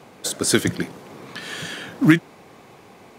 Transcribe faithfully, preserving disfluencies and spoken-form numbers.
specifically. Re